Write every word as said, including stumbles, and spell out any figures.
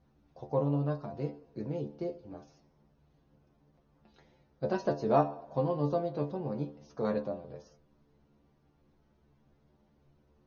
心の中でうめいています。私たちはこの望みとともに救われたのです。